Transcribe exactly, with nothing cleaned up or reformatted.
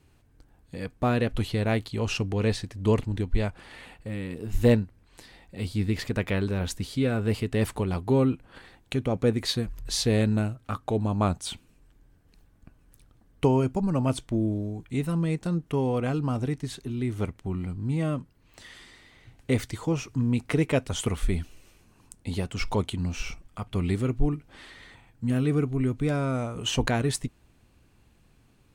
ε, πάρει από το χεράκι όσο μπορέσει την Dortmund, η οποία ε, δεν έχει δείξει και τα καλύτερα στοιχεία, δέχεται εύκολα γκολ και το απέδειξε σε ένα ακόμα μάτς. Το επόμενο μάτς που είδαμε ήταν το Real Madrid της Liverpool, μια ευτυχώς μικρή καταστροφή για τους κόκκινους από το Liverpool, μια Liverpool η οποία σοκαρίστηκε